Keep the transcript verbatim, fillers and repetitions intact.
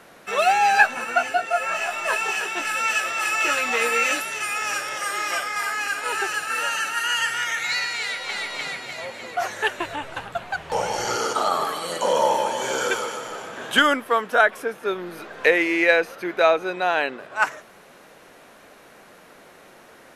Killing babies. June from Tax Systems A E S two thousand nine.